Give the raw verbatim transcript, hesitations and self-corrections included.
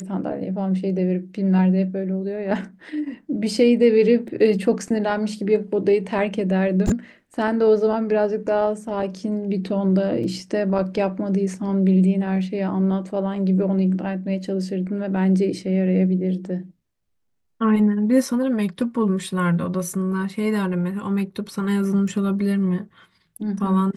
sandalyeyi falan bir şey devirip filmlerde hep öyle oluyor ya. Bir şeyi devirip e, çok sinirlenmiş gibi yapıp odayı terk ederdim. Sen de o zaman birazcık daha sakin bir tonda işte bak yapmadıysan bildiğin her şeyi anlat falan gibi onu ikna etmeye çalışırdın ve bence işe yarayabilirdi. Aynen. Bir de sanırım mektup bulmuşlardı odasında. Şey derdim mesela, o mektup sana yazılmış olabilir mi Hı hı. falan